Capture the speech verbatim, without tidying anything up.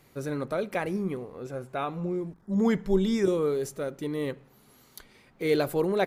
O sea, se le notaba el cariño. O sea, estaba muy, muy pulido. Está, tiene eh, la fórmula